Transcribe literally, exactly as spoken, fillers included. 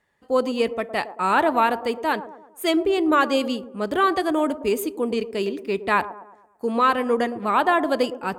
அப்போது ஏற்பட்ட ஆரவாரத்தைத்தான் செம்பியன் மாதேவி மதுராந்தகனோடு பேசிக் கொண்டிருக்கையில் கேட்டார். குமாரனுடன் வாதாடுவதை